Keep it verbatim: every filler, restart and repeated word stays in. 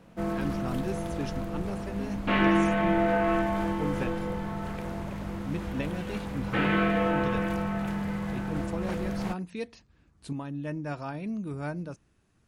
eines Landes zwischen Andersenne, Westen und Wettrum, mit Längerich und Hamburg und Drett. Ich bin Vollerwerfslandwirt. Zu meinen Ländereien gehören das